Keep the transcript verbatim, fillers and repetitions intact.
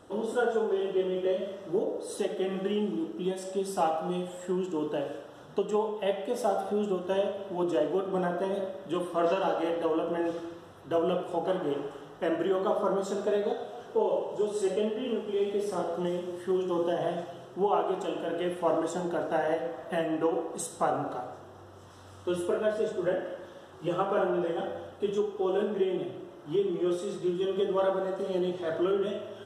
दूसरा जो male gamete है वो सेकेंडरी न्यूक्लियस के साथ में फ्यूज्ड होता है। तो जो एग के साथ फ्यूज्ड होता है वो जाइगोट बनाते हैं, जो फर्दर आगे डेवलपमेंट डेवलप होकर के एम्ब्रियो का फॉर्मेशन करेगा। और जो सेकेंडरी न्यूक्लियस के साथ में फ्यूज्ड होता है वो आगे चल करके फॉर्मेशन करता है एंडोस्पर्म का। तो इस प्रकार से स्टूडेंट यहाँ पर हमने देखा कि जो पोलन ग्रेन है ये मियोसिस डिवीजन के द्वारा बने थे, यानी हैप्लॉइड है,